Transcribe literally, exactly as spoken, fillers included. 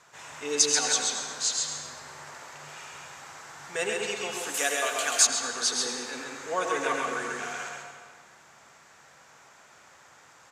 is Councilman Martis. Many people forget about Councilman Martis, or they're not worried about it.